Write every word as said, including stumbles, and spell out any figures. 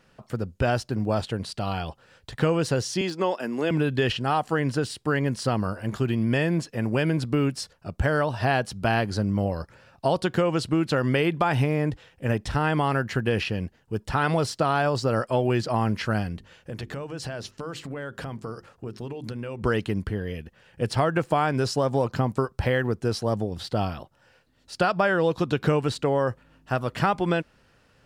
for the best in Western style. Tecovas has seasonal and limited edition offerings this spring and summer, including men's and women's boots, apparel, hats, bags, and more. All Tecovas boots are made by hand in a time-honored tradition with timeless styles that are always on trend. And Tecovas has first wear comfort with little to no break-in period. It's hard to find this level of comfort paired with this level of style. Stop by your local Tecovas store, have a compliment